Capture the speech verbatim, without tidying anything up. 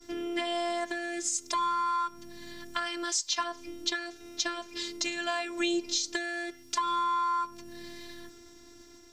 never stop. I must chuff, chuff, chuff till I reach the top.